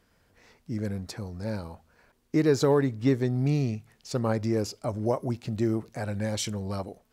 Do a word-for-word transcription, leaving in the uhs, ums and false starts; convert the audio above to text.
even until now. It has already given me some ideas of what we can do at a national level.